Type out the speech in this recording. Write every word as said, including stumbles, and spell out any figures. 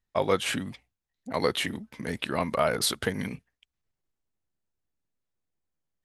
I'll let you I'll let you make your unbiased opinion.